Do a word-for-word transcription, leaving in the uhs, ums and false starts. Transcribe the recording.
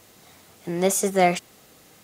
And this is their